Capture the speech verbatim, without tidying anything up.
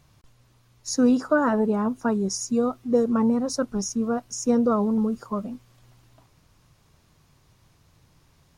Su hijo Adrián falleció de manera sorpresiva siendo aún muy joven.